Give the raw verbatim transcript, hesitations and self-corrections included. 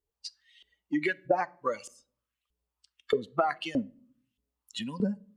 You get back breath. It goes back in. Do you know that?